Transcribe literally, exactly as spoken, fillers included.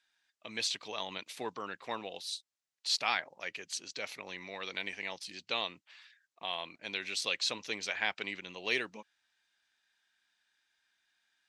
a mystical element for Bernard Cornwell's style. Like it's, it's definitely more than anything else he's done. Um, and they're just like some things that happen even in the later book